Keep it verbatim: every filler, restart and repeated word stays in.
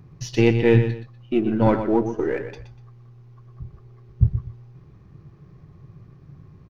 stated he will not vote for it.